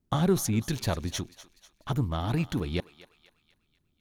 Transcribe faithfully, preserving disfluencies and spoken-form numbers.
ആരോ സീറ്റിൽ ഛർദ്ദിച്ചു. അത് നാറീട്ടു വയ്യ.